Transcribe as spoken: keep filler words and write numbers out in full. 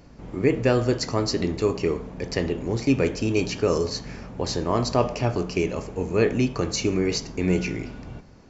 Red Velvet's concert in Tokyo, attended mostly by teenage girls, was A non-stop cavalcade of overtly consumerist imagery.